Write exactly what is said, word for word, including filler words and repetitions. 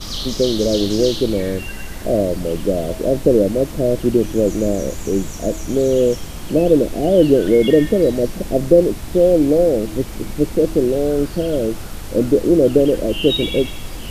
thing that I was working on. Oh my gosh, I'm telling you, my confidence right now is, I, man, not in an arrogant way, but I'm telling you, my, I've done it so long, for, for such a long time, and you know, done it at such an ex